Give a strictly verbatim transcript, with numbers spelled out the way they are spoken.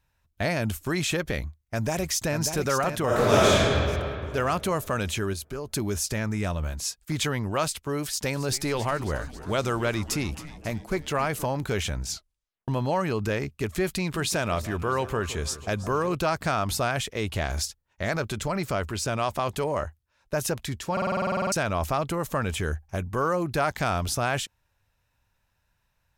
And free shipping. And that extends and that to their extend- outdoor collection. Their outdoor furniture is built to withstand the elements, featuring rust-proof stainless steel hardware, weather-ready teak, and quick-dry foam cushions. For Memorial Day, get fifteen percent off your Burrow purchase at burrow.com slash ACAST and up to twenty-five percent off outdoor. That's up to twenty percent off outdoor furniture at burrow.com slash